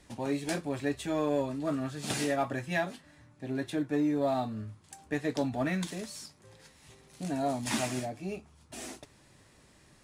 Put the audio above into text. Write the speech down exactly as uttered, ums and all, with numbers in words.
Como podéis ver, pues le he hecho, bueno, no sé si se llega a apreciar, pero le he hecho el pedido a P C Componentes. Y nada, vamos a abrir aquí.